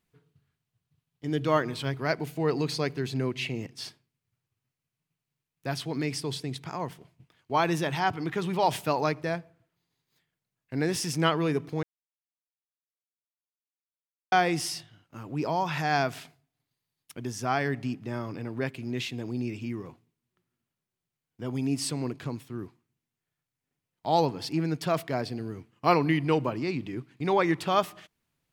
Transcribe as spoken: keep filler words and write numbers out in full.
in the darkness, right? Right before it looks like there's no chance. That's what makes those things powerful. Why does that happen? Because we've all felt like that. And this is not really the point. Guys, uh, we all have a desire deep down and a recognition that we need a hero, that we need someone to come through. All of us, even the tough guys in the room. I don't need nobody. Yeah, you do. You know why you're tough?